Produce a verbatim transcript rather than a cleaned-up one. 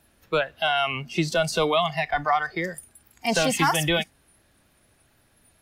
but um, she's done so well, and heck, I brought her here. And so she's, she's been doing.